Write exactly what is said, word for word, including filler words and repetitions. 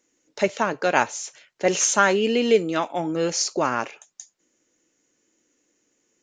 Pythagoras, fel sail i lunio ongl sgwâr.